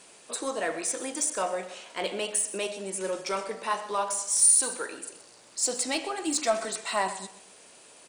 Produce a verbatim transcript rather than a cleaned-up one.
tool that I recently discovered, and it makes making these little drunkard path blocks super easy. So to make one of these drunkard path